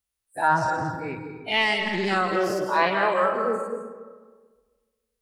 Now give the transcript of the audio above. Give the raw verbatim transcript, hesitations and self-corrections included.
fast and free. And, you know, I know we're